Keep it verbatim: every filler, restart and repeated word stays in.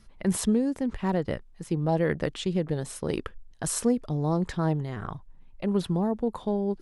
and smoothed and patted it as he muttered that she had been asleep, asleep a long time now, and was marble cold